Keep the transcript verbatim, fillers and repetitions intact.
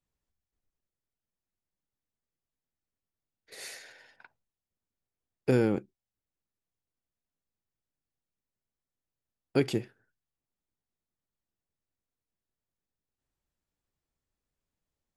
Euh, ok.